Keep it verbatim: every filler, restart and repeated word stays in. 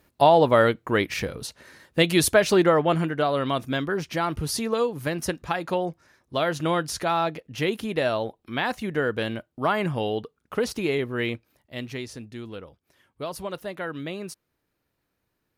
all of our great shows. Thank you especially to our one hundred dollars a month members, John Pusilo, Vincent Peichel, Lars Nordskog, Jake Edel, Matthew Durbin, Reinhold, Christy Avery, and Jason Doolittle. We also want to thank our main